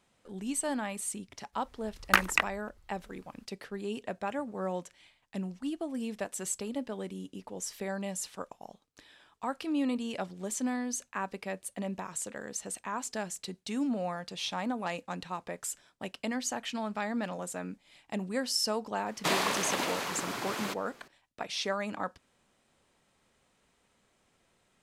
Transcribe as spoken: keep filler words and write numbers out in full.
Lisa and I seek to uplift and inspire everyone to create a better world, and we believe that sustainability equals fairness for all. Our community of listeners, advocates, and ambassadors has asked us to do more to shine a light on topics like intersectional environmentalism, and we're so glad to be able to support this important work by sharing our